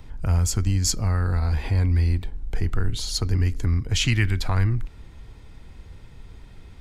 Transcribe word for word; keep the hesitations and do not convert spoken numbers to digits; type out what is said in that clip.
Uh, so these are uh, handmade papers, so they make them a sheet at a time.